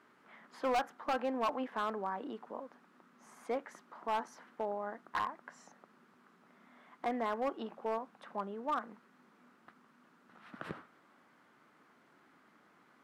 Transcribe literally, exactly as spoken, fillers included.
So let's plug in what we found y equaled. six plus four x. And that will equal twenty-one.